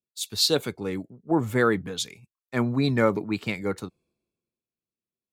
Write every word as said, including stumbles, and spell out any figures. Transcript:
specifically, we're very busy, and we know that we can't go to